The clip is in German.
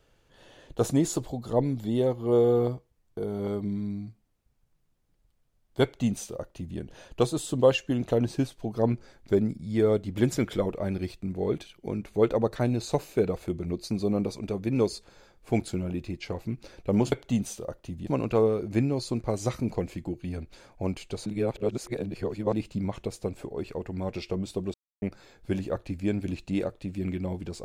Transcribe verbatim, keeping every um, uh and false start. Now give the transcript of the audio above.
Das nächste Programm wäre ähm, Webdienste aktivieren. Das ist zum Beispiel ein kleines Hilfsprogramm, wenn ihr die Blinzeln Cloud einrichten wollt und wollt aber keine Software dafür benutzen, sondern das unter Windows Funktionalität schaffen. Dann muss Webdienste aktivieren. Man unter Windows so ein paar Sachen konfigurieren. Und das ist endlich euch überlegt, die macht das dann für euch automatisch. Da müsst ihr bloß sagen, will ich aktivieren, will ich deaktivieren, genau wie das